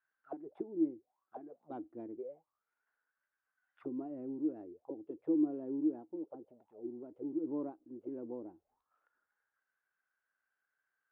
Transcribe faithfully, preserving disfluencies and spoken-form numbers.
ada cuni ada bagar ke cuma ya uru ya kok to cuma la uru aku kan uru ba uru bora ntila bora